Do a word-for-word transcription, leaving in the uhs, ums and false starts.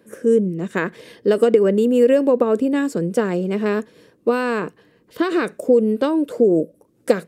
ขึ้นนะคะแล้วก็เดี๋ยววันนี้มีเรื่องเบาๆที่น่าสนใจนะคะว่าถ้าหากคุณต้องถูกกัก